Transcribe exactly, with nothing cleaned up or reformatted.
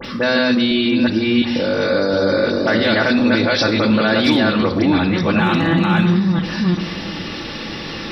dari ditanyakan oleh Syarif Melayu yang lebih menangan